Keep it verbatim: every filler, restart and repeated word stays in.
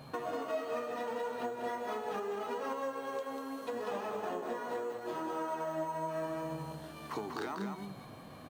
Programm